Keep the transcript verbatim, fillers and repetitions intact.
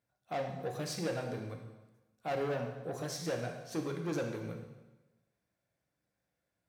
आं अखा सिजानांदोंमोन आरो आं अखा सिजाना जोबोद गोजांदोंमोन।